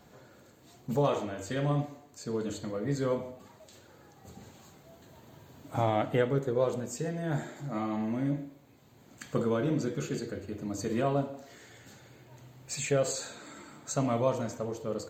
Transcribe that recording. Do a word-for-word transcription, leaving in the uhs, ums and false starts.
Важная тема сегодняшнего видео. И об этой важной теме мы поговорим. Запишите какие-то материалы. Сейчас самое важное из того, что я расскажу.